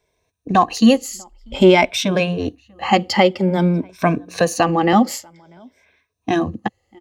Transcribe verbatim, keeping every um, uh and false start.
not his. He actually had taken them from for someone else. Now,